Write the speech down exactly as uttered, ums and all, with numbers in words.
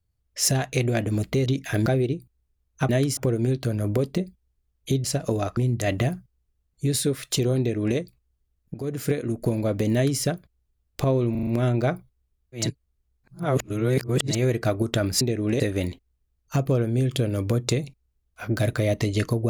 Sir Edward Muteri Amkabiri, Nice Paul Milton Obote, Idsa Owakmin Dada, Yusuf Chironde Rule, Godfrey Lukongwa Benaisa, Paul Mwanga, Yoweri Kaguta Musinde Rule seven, Apollo Milton Obote agaruka yategeka